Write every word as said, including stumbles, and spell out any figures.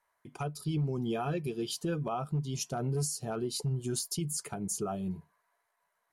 Die Patrimonialgerichte waren die standesherrlichen Justizkanzleien.